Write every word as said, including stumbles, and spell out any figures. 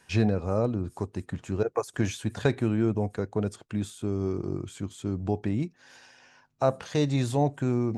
général, euh, côté culturel, parce que je suis très curieux donc à connaître plus euh, sur ce beau pays. Après, disons que